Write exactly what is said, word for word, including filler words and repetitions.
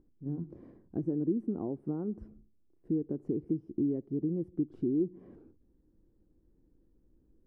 Ja, also ein Riesenaufwand für tatsächlich eher geringes Budget.